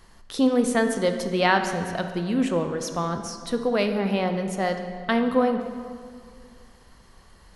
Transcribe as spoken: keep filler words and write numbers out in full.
keenly sensitive to the absence of the usual response, took away her hand and said, "I am going